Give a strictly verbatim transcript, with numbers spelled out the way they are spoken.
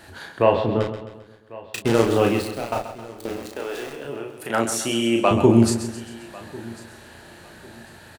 Z hlediska financí, bankovnictví,